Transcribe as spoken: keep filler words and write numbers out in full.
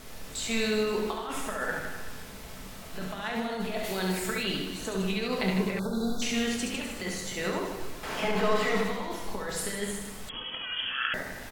to offer the buy one, get one free. So you and whoever you choose to gift this to can go through both courses